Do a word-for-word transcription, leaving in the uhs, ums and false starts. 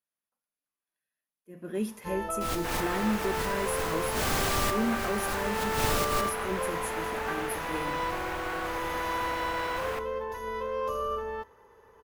Der Bericht hält sich in kleinen Details auf, ohne ausreichend auf das Grundsätzliche einzugehen.